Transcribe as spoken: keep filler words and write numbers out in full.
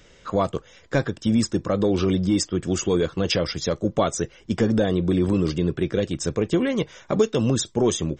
захвату, как активисты продолжили действовать в условиях начавшейся оккупации и когда они были вынуждены прекратить сопротивление, об этом мы спросим у